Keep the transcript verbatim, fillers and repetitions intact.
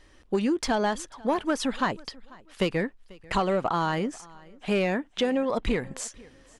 Will you tell us what was her height, figure, color of eyes, hair, general appearance?